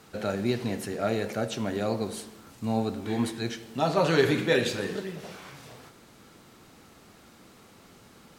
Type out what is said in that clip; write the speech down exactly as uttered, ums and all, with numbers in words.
Tā ir vietniece Aija Tačama, Jelgavas novada domas priekš. Nāc, nāc, jau fiks pēris tajā.